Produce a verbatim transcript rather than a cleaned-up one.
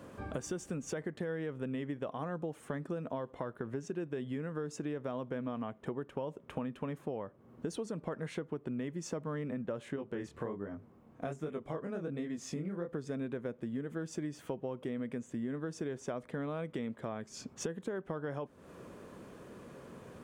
Assistant Secretary of the Navy, the Honorable Franklin R. Parker, visited the University of Alabama on October twelfth, twenty twenty-four. This was in partnership with the Navy Submarine Industrial Base Program. As the Department of the Navy's senior representative at the university's football game against the University of South Carolina Gamecocks, Secretary Parker helped